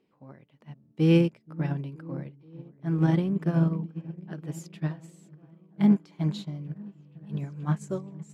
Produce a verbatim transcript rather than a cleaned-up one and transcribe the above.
cord, that big grounding cord, and letting go of the stress and tension in your muscles